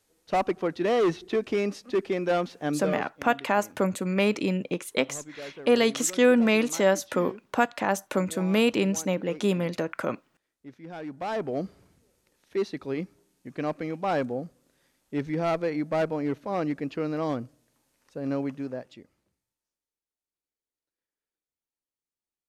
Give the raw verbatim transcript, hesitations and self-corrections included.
Topic for today is two kings, two kingdoms, and som er podcast punktum made in x x, eller I kan skrive en mail til os på podcast punktum made in bindestreg gmail punktum com. If you have your Bible physically, you can open your Bible. If you have it, your Bible on your phone, you can turn it on. So I know we do that too.